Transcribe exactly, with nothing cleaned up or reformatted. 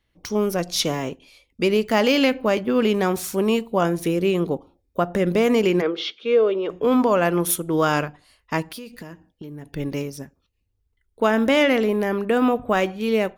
Tunza chai. Birika lile kwa juu lina mfuniko wa mviringo. Kwa pembeni lina mshikio wenye umbo la nusu duara. Hakika linapendeza. Kwa mbele lina mdomo kwa ajili ya